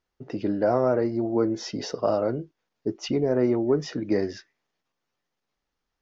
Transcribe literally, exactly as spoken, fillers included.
Tagella ara yewwen s yisɣaren d tin ara yewwen s lgaz.